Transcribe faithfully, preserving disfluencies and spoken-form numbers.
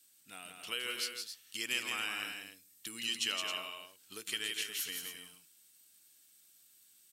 Now, players, get in line, do your job, look at extra film.